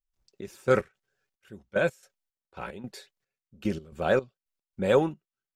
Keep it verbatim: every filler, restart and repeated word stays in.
Uthr, rhywbeth, paent, gilfael, mewn,